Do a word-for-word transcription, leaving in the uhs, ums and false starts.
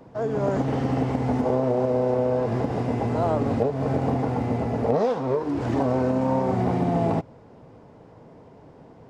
Oi, oi. Bravo.